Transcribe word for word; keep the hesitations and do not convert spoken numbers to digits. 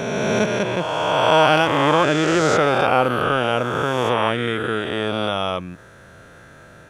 in um,